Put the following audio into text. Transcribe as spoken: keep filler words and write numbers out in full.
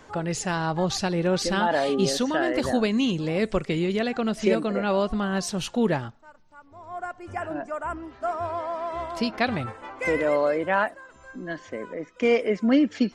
Con esa voz salerosa y sumamente juvenil, ¿eh? Porque yo ya la he conocido Siempre. con una voz más oscura. Sí, Carmen. Pero era, no sé, es que es muy difícil